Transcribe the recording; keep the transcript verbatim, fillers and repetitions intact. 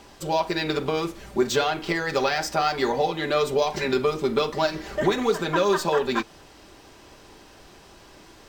Walking into the booth with John Kerry the last time you were holding your nose walking into the booth with Bill Clinton. When was the nose holding?